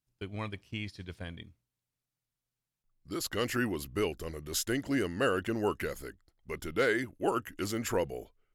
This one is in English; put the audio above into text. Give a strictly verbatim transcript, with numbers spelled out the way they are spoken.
one of the keys to defending. This country was built on a distinctly American work ethic, but today work is in trouble.